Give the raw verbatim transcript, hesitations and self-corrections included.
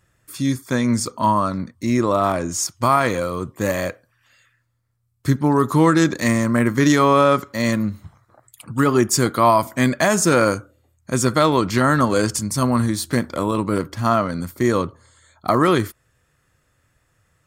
few things on Eli's bio that people recorded and made a video of and really took off. And as a as a fellow journalist and someone who spent a little bit of time in the field, I really